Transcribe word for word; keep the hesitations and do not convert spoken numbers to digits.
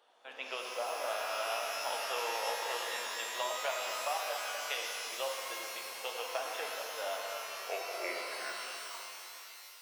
Everything goes well. Uh, also, also in the long traveling far, okay, we lost the because of puncture, but uh, oh, oh.